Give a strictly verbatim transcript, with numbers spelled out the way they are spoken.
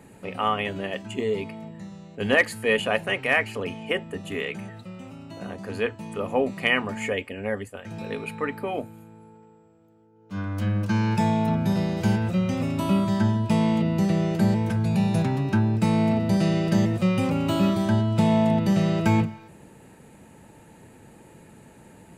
the eye in that jig. The next fish, I think, actually hit the jig because uh, it the whole camera shaking and everything, but it was pretty cool.